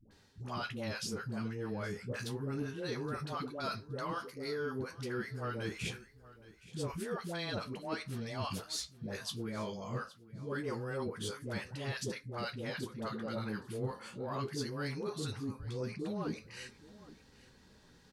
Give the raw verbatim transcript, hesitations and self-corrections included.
podcasts that are coming your way. That's what we're going to do today. We're going to talk about Dark Air with Terry Carnation. So if you're a fan of Dwight from The Office, as we all are, Radio Row, which is a fantastic podcast we've talked about on here before, or obviously Rainn Wilson, who played Dwight.